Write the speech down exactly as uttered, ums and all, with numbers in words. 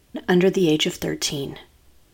under the age of thirteen.